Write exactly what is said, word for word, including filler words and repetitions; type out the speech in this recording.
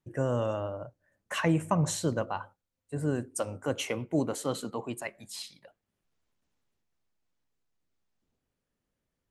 一个开放式的吧，就是整个全部的设施都会在一起的。